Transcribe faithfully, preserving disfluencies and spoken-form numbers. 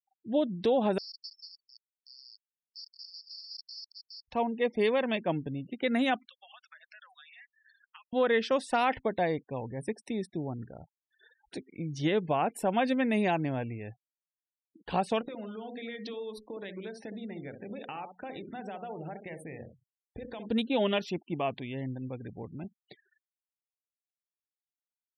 वो दो हजार था उनके फेवर में कंपनी की कि नहीं अब तो बहुत बेहतर हो गई है, अब वो रेशो साठ बटा एक का हो गया, सिक्सटी इज टू वन का। तो ये बात समझ में नहीं आने वाली है, खासतौर पे उन लोगों के लिए जो उसको रेगुलर स्टडी नहीं करते। भाई आपका इतना ज्यादा उधार कैसे है? फिर कंपनी की ओनरशिप की बात हुई है हिंडनबर्ग रिपोर्ट में।